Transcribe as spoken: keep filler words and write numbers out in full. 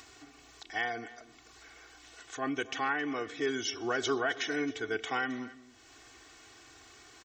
And from the time of his resurrection to the time